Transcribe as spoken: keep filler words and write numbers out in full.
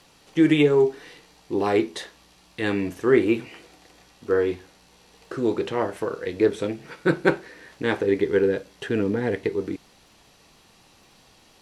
Studio Light M three. Very cool guitar for a Gibson. Now if they get rid of that Tune-o-matic, it would be